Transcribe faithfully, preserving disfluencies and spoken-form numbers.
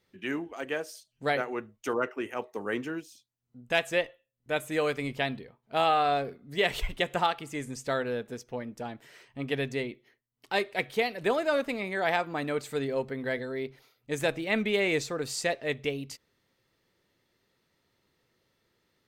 to do, I guess. Right. That would directly help the Rangers. That's it. That's the only thing you can do. Uh, yeah, get the hockey season started at this point in time and get a date. I, I can't. The only other thing here I have in my notes for the Open, Gregory, is that the N B A has sort of set a date